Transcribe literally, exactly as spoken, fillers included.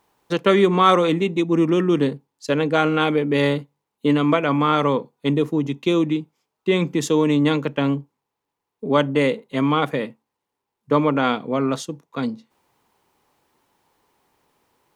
so tawi maaro e liɗɗi ɓuri lollude Sénégal naaɓe ɓe ina mbaɗa maaro e ndefuuji kewɗi teŋti so woni ñanka tan wadde e maafe domoɗa walla suppu kanje